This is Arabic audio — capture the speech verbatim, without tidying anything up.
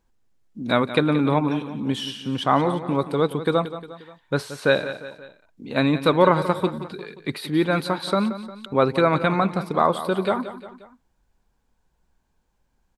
يعني بتكلم اللي هم مش مش على نقطة مرتبات وكده بس. يعني انت بره هتاخد اكسبيرينس احسن، وبعد كده مكان ما انت هتبقى عاوز ترجع.